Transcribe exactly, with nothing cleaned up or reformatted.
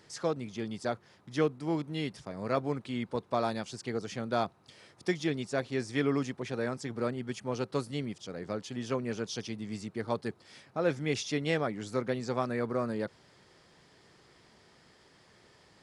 wschodnich dzielnicach, gdzie od dwóch dni trwają rabunki i podpalania wszystkiego, co się da. W tych dzielnicach jest wielu ludzi posiadających broń i być może to z nimi wczoraj walczyli żołnierze trzeciej Dywizji Piechoty. Ale w mieście nie ma już zorganizowanej obrony. Jak